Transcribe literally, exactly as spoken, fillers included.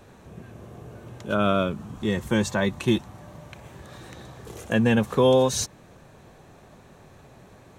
uh, yeah, first aid kit. And then of course